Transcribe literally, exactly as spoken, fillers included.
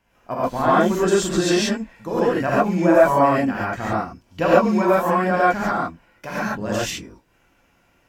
Applying for this position? Go to W F R N dot com. W F R N dot com. God bless you.